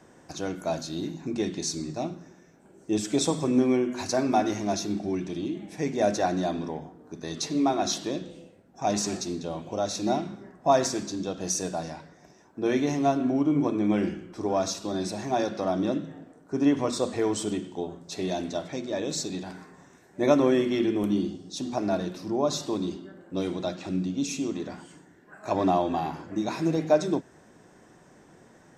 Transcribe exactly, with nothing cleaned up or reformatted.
사 절까지 함께 읽겠습니다. 예수께서 권능을 가장 많이 행하신 구울들이 회개하지 아니하므로 그때 책망하시되 화있을진저 고라시나 화있을진저 벳세다야 너에게 행한 모든 권능을 두로와 시돈에서 행하였더라면 그들이 벌써 베옷을 입고 제에 앉아 회개하였으리라. 내가 너에게 이르노니 심판날에 두로와 시돈이 너희보다 견디기 쉬우리라. 가버나움아 네가 하늘에까지 높